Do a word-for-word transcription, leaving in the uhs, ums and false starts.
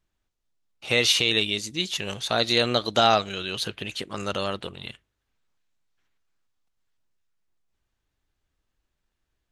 Her şeyle gezdiği için o. Sadece yanına gıda almıyordu. Yoksa bütün ekipmanları vardı onun ya.